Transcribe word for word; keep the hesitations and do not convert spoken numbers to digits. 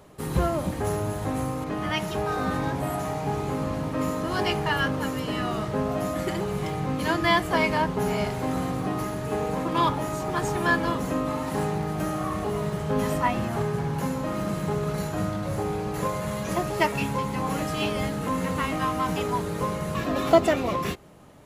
ただきます。どれから食べよういろんな野菜があって、このしましまの野菜をシャキシャキしてて美味しいです。野菜の甘みも。みっこちゃんも